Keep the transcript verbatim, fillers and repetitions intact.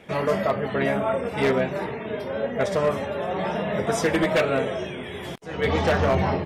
हम लोग काफी बढ़िया किए हुए हैं, कस्टमर अप्रिशिएट भी कर रहे हैं।